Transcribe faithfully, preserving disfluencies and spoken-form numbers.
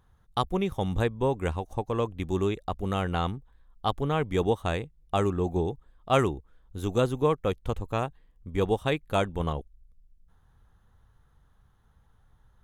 আপুনি সম্ভাৱ্য গ্ৰাহকসকলক দিবলৈ আপোনাৰ নাম, আপোনাৰ ব্যৱসায় আৰু লোগো, আৰু যোগাযোগৰ তথ্য থকা ব্যৱসায়িক কাৰ্ড বনাওক।